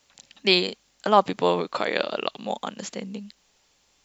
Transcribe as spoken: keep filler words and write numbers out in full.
they a lot of people require a lot more understanding